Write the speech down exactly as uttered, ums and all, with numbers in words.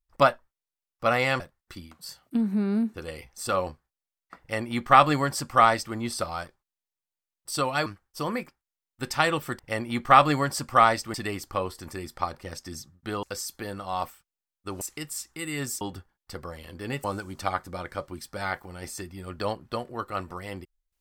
But but I am at Peeves mm-hmm. today. So, and you probably weren't surprised when you saw it. So I so let me the title for and you probably weren't surprised when today's post and today's podcast is build a spin off the it's it is build to brand, and it's one that we talked about a couple weeks back when I said, you know, don't don't work on branding.